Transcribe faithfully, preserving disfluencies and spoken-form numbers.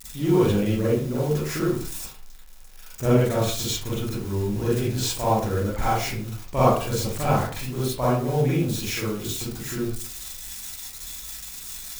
You at any rate know the truth." Then Augustus quitted the room, leaving his father in a passion, but, as a fact, he was by no means assured as to the truth.